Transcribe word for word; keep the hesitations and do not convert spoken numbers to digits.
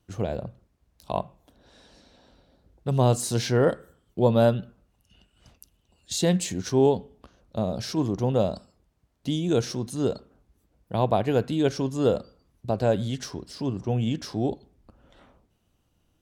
出来的。好，那么此时我们先取出呃数组中的第一个数字，然后把这个第一个数字把它移除数组中移除，